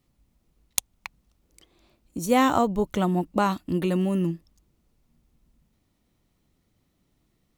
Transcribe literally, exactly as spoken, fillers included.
Zia o buk lamokba nglemunu.